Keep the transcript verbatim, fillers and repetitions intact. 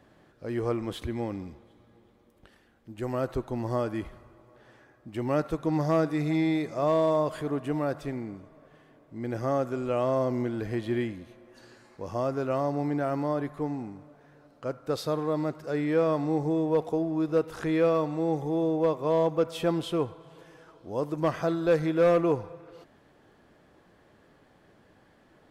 أيها المسلمون، جمعتكم هذه جمعتكم هذه آخر جمعة من هذا العام الهجري، وهذا العام من أعماركم قد تصرمت أيامه وقوضت خيامه وغابت شمسه واضمحل هلاله.